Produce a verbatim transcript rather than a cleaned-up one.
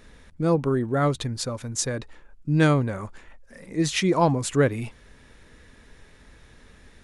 Melbury roused himself and said, "No, no. Is she almost ready?"